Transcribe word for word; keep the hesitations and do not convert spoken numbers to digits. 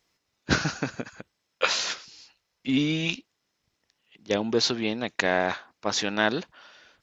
Y ya un beso bien acá pasional,